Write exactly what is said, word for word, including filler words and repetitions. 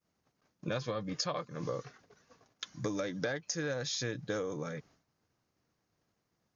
And that's what I be talking about. But like back to that shit though, like